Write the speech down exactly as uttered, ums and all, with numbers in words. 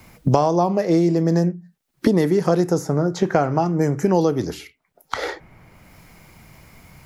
bağlanma eğiliminin bir nevi haritasını çıkarman mümkün olabilir.